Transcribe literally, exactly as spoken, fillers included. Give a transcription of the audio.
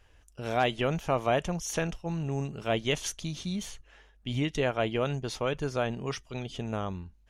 Rajon-Verwaltungszentrum nun Rajewski hieß, behielt der Rajon bis heute seinen ursprünglichen Namen.